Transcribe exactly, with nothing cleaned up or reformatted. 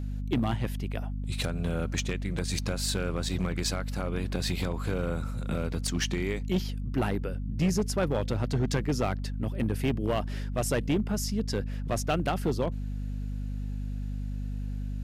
immer heftiger. Ich kann äh, bestätigen, dass ich das, äh, was ich mal gesagt habe, dass ich auch äh, äh, dazu stehe. Ich bleibe. Diese zwei Worte hatte Hütter gesagt, noch Ende Februar. Was seitdem passierte, was dann dafür sorgt...